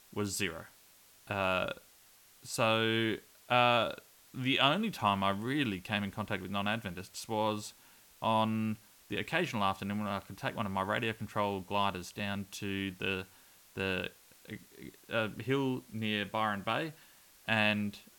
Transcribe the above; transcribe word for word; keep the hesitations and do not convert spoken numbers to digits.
was zero. Uh, so uh, the only time I really came in contact with non-Adventists was on the occasional afternoon when I could take one of my radio-controlled gliders down to the the uh, hill near Byron Bay and